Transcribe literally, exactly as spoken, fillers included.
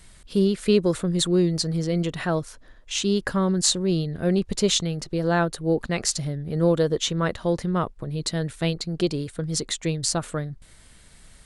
He, feeble from his wounds and his injured health, she, calm and serene, only petitioning to be allowed to walk next to him in order that she might hold him up when he turned faint and giddy from his extreme suffering.